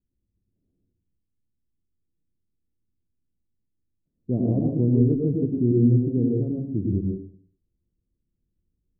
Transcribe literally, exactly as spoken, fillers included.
Ya abi Konya'da da çok görülmesi gereken bir şehir.